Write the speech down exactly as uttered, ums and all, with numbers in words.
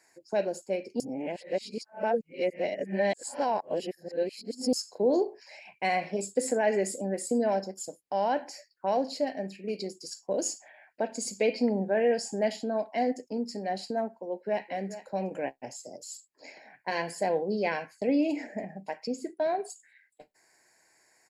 further state school, and he specializes in the semiotics of art, culture, and religious discourse, participating in various national and international colloquia and congresses. Uh, so we are three participants.